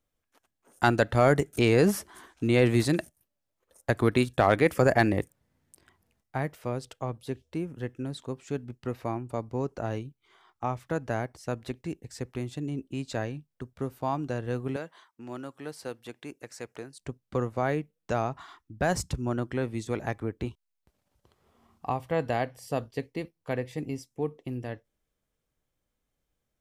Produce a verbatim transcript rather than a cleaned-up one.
and the third is near vision acuity target for the N A T. At first, objective retinoscope should be performed for both eye. After that, subjective acceptation in each eye to perform the regular monocular subjective acceptance to provide the best monocular visual acuity. After that, subjective correction is put in the